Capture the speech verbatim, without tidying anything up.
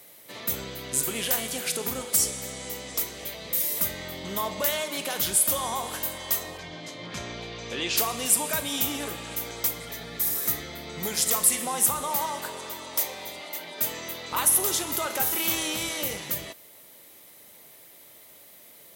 Сближай тех, что брось. Но, бэби, как жесток лишенный звука мир. Мы ждем седьмой звонок, а слышим только три.